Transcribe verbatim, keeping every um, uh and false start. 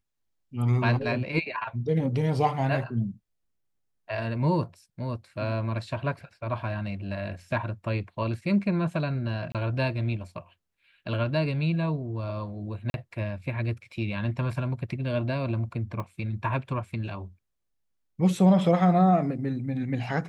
عن عن ايه يا عم؟ الدنيا الدنيا زحمة هناك لا، يعني. آه، موت موت، فمرشح لك الصراحة يعني الساحل الطيب خالص. يمكن مثلا الغردقة جميلة صراحة. الغردقة جميلة و... وهناك في حاجات كتير. يعني انت مثلا ممكن تيجي الغردقة، ولا ممكن تروح فين؟ انت حابب تروح فين الأول؟ بص، هو انا بصراحة انا من من من الحاجات